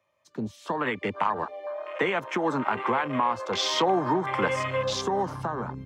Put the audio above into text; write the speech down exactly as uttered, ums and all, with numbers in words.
consolidate their power. They have chosen a grandmaster so ruthless, so thorough,